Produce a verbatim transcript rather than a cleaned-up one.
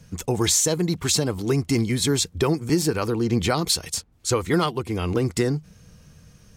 Over seventy percent of LinkedIn users don't visit other leading job sites. So if you're not looking on LinkedIn,